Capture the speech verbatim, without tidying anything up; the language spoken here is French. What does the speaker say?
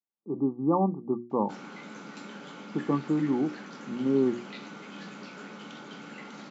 et de viande de porc. C'est un peu lourd, mais